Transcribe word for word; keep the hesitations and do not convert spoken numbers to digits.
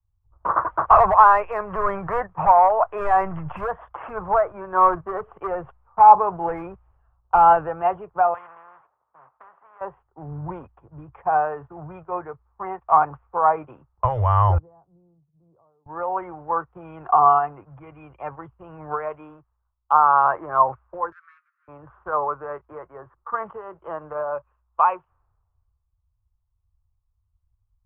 Oh, I am doing good, Paul, and just to let you know, this is probably uh, the Magic Valley News busiest week because we go to print on Friday. Oh, wow. So that means we are really working on getting everything ready, uh, you know, for the magazine so that it is printed and uh, five